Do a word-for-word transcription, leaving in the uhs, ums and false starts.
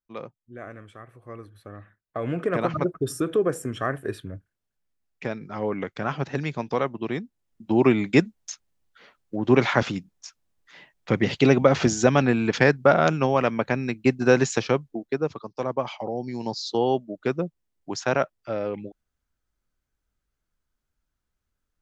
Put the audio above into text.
لا. لا انا مش عارفه خالص بصراحه، او ممكن كان اكون احمد عارف قصته بس مش عارف اسمه. كان هقول لك، كان احمد حلمي كان طالع بدورين، دور الجد ودور الحفيد. فبيحكي لك بقى في الزمن اللي فات بقى، ان هو لما كان الجد ده لسه شاب وكده، فكان طالع بقى حرامي ونصاب وكده، وسرق آه،